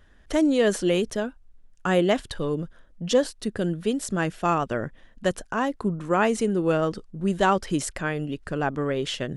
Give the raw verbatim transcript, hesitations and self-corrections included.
Ten years later, I left home just to convince my father that I could rise in the world without his kindly collaboration.